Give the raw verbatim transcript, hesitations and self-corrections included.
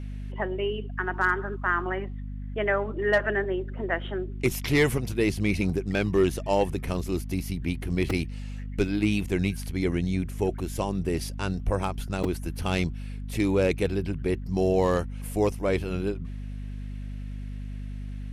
to leave and abandon families, you know, living in these conditions. It's clear from today's meeting that members of the Council's D C B committee believe there needs to be a renewed focus on this, and perhaps now is the time to uh, get a little bit more forthright and a little